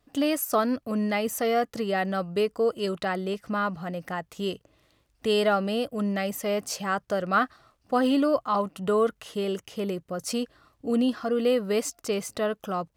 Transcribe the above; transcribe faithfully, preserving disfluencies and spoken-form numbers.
ले सन् उन्नाइस सय त्रियानब्बेको एउटा लेखमा भनेका थिए, तेह्र मे उन्नाइस सय छ्यात्तरमा पहिलो आउटडोर खेल खेलेपछि उनीहरूले वेस्टचेस्टर क्लबको